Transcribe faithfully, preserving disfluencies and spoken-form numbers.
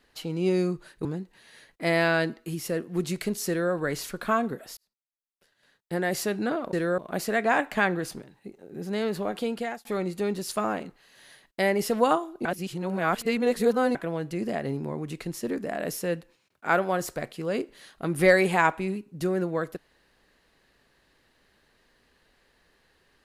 She knew a woman. And he said, would you consider a race for Congress? And I said, no. I said, I got a congressman. His name is Joaquin Castro, and he's doing just fine. And he said, well, you know, I'm not going to want to do that anymore. Would you consider that? I said, I don't want to speculate. I'm very happy doing the work that